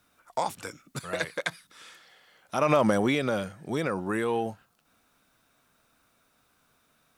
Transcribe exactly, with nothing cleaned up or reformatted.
often. Right. I don't know, man. We in a we in a real